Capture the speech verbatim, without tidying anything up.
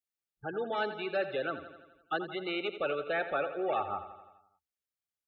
हनुमान जी का जन्म अंजनेरी पर्वत पर होआ हा।